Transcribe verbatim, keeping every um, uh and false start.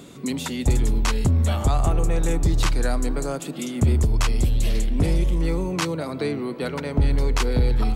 Mimshi de Lube, Alone Bichika, Mimbaga Pity, Baby, Need Mew, Muna on the Rubialone Menu Dwelly,